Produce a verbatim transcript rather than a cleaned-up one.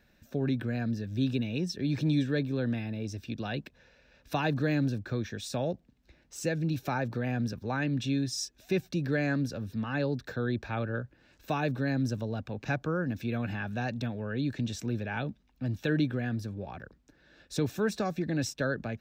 forty grams of Vegenaise, or you can use regular mayonnaise if you'd like, five grams of kosher salt, seventy-five grams of lime juice, fifty grams of mild curry powder, five grams of Aleppo pepper, and if you don't have that, don't worry, you can just leave it out, and thirty grams of water. So first off, you're going to start by